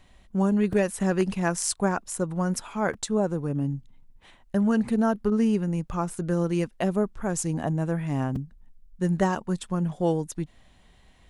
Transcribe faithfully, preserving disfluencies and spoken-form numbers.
One regrets having cast scraps of one's heart to other women, and one cannot believe in the possibility of ever pressing another hand than that which one holds between